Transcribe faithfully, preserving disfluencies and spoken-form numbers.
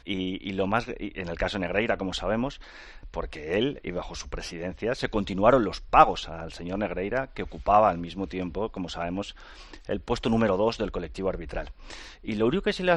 Y, y lo más, y en el caso de Negreira, como sabemos, porque él y bajo su presidencia se continuaron los pagos al señor Negreira, que ocupaba al mismo tiempo, como sabemos, el puesto número dos del colectivo arbitral. Y lo único que se le